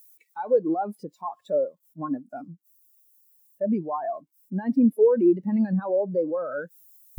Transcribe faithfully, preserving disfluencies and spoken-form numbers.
I would love to talk to one of them. That'd be wild. nineteen forty, depending on how old they were,